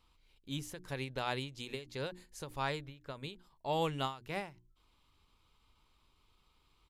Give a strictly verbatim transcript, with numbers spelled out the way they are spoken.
इस खरीदारी जि'ले च सफाई दी कमी हौलनाक ऐ।